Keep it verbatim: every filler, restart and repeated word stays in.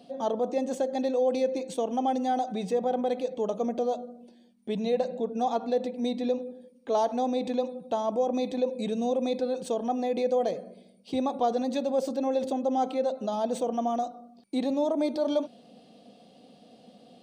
അറുപത്തിയഞ്ച് സെക്കൻഡിൽ ഓടിയെത്തി സ്വർണ്ണമണിഞ്ഞാണ് വിജയപരമ്പരയ്ക്ക് തുടക്കമിട്ടത്. പിന്നീട് കുട്നോ അത്ലറ്റിക് മീറ്റിലും ക്ലാഡ്നോ മീറ്റിലും ടാബോർ മീറ്റിലും ഇരുന്നൂറ് മീറ്ററിൽ സ്വർണം നേടിയതോടെ ഹിമ പതിനഞ്ച് ദിവസത്തിനുള്ളിൽ സ്വന്തമാക്കിയത് നാല് സ്വർണ്ണമാണ്. ഇരുന്നൂറ് മീറ്ററിലും